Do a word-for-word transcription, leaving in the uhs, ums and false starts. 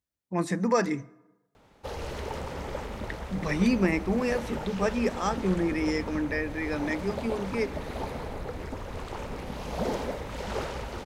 कौन, सिद्धू बाजी? वही मैं कहूँ यार, सिद्धू बाजी आ क्यों नहीं रही है कमेंटेटरी करने, क्योंकि उनके